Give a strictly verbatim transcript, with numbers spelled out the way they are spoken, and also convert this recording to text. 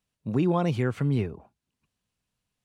We want to hear from you.